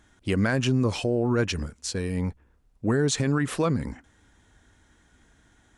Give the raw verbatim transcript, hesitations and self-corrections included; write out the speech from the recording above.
He imagined the whole regiment saying, "Where's Henry Fleming?"